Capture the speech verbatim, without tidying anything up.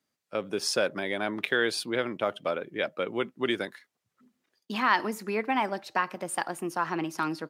of this set, Megan? I'm curious. We haven't talked about it yet, but what what do you think? Yeah, it was weird when I looked back at the set list and saw how many songs were